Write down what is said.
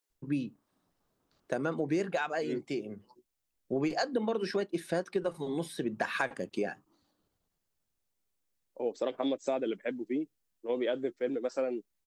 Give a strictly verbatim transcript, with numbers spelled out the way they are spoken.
بيه. تمام. وبيرجع بقى مم. ينتقم، وبيقدم برضو شويه افيهات كده في النص بتضحكك يعني. هو بصراحه محمد سعد اللي بحبه فيه ان هو بيقدم فيلم مثلا